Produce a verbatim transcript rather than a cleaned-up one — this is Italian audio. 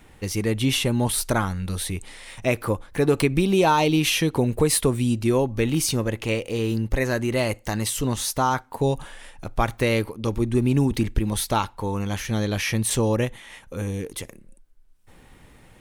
si reagisce mostrandosi. Ecco, credo che Billie Eilish con questo video, bellissimo perché è in presa diretta, nessuno stacco, a parte dopo i due minuti il primo stacco nella scena dell'ascensore, eh, cioè